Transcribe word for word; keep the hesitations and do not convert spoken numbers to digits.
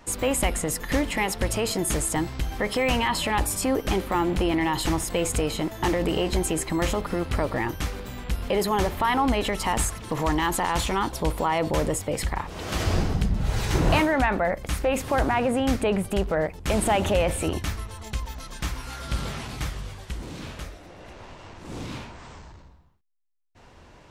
SpaceX's Crew Transportation System for carrying astronauts to and from the International Space Station under the agency's Commercial Crew Program. It is one of the final major tests before NASA astronauts will fly aboard the spacecraft. And remember, Spaceport Magazine digs deeper inside K S C.